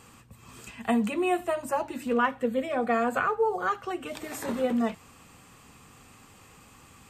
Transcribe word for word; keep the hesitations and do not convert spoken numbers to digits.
And give me a thumbs up if you like the video, guys. I will likely get this again next